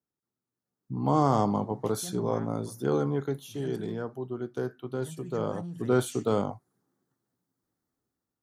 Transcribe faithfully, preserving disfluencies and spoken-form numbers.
«Мама», — попросила она, — «сделай мне качели, я буду летать туда-сюда, туда-сюда».